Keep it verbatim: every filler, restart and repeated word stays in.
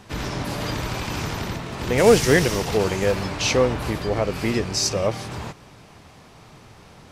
I mean, I always dreamed of recording it and showing people how to beat it and stuff.